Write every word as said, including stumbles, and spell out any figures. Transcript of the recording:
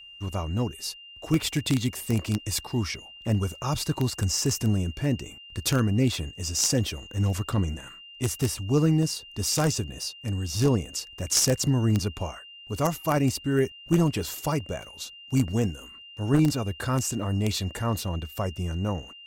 without notice. Quick strategic thinking is crucial, and with obstacles consistently impending, determination is essential in overcoming them. It's this willingness, decisiveness, and resilience that sets Marines apart. With our fighting spirit, we don't just fight battles, we win them. Marines are the constant our nation counts on to fight the unknown.